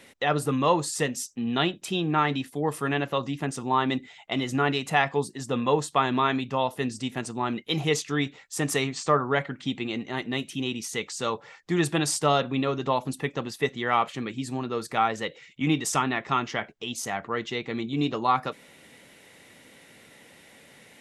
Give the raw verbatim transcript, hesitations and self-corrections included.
That was the most since nineteen ninety-four for an N F L defensive lineman, and his ninety-eight tackles is the most by a Miami Dolphins defensive lineman in history since they started record keeping in nineteen eighty-six. So dude has been a stud. We know the Dolphins picked up his fifth year option, but he's one of those guys that you need to sign that contract ASAP, right, Jake? I mean, you need to lock up